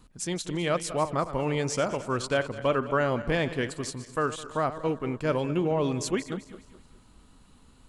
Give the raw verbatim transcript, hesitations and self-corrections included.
It seems to me I'd swap my pony and saddle for a stack of buttered brown pancakes with some first crop open kettle New Orleans sweetener.